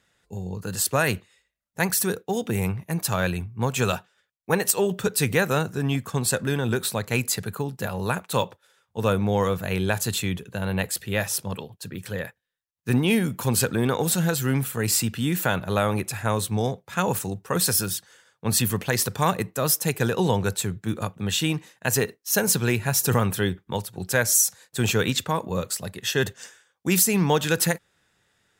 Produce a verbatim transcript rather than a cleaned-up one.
or the display, thanks to it all being entirely modular. When it's all put together, the new Concept Luna looks like a typical Dell laptop, although more of a Latitude than an X P S model, to be clear. The new Concept Luna also has room for a C P U fan, allowing it to house more powerful processors. Once you've replaced a part, it does take a little longer to boot up the machine, as it sensibly has to run through multiple tests to ensure each part works like it should. We've seen modular tech